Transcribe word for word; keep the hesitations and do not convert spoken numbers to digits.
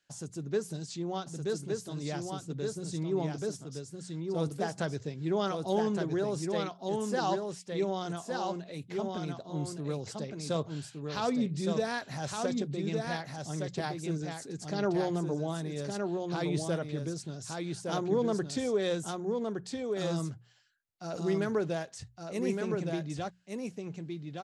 assets of the business. You want the business on the assets of the business, and you own the business, and you own that type of thing. You don't want to own the real estate. You don't want to own the real estate. You want to own a company that owns the real estate. So how you do that has such a big impact on your taxes. It's kind of rule number one is kind of rule how you set up your business. How you set up rule number two is rule number two is remember that anything can be deducted. Anything can be deducted.